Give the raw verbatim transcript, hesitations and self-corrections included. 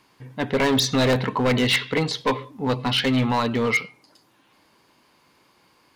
Опираемся на ряд руководящих принципов в отношении молодежи.